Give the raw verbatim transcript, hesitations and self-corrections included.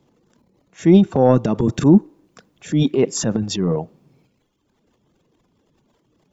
three four two two, three eight seven zero.